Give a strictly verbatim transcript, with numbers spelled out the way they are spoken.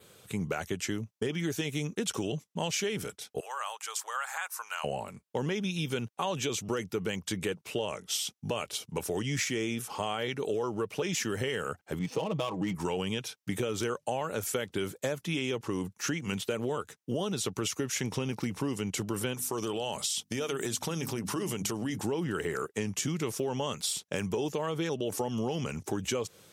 looking back at you. Maybe you're thinking, it's cool, I'll shave it. Or I'll just wear a hat from now on. Or maybe even, I'll just break the bank to get plugs. But before you shave, hide, or replace your hair, have you thought about regrowing it? Because there are effective F D A-approved treatments that work. One is a prescription clinically proven to prevent further loss. The other is clinically proven to regrow your hair in two to four months. And both are available from Roman for just